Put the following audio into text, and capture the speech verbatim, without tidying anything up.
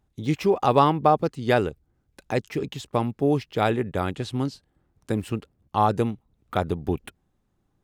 یہِ چھُ عوام باپتھ یَلہٕ تہٕ اَتہِ چھُ أکِس پمپوش چالہِ ڈھانچَس منٛز تٔمۍ سُنٛد آدم قدٕ بُت۔